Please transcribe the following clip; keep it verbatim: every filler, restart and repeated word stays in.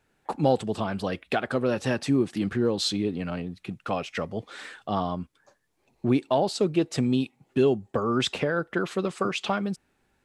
multiple times, like, got to cover that tattoo. If the Imperials see it, you know, it could cause trouble. Um, we also get to meet Bill Burr's character for the first time in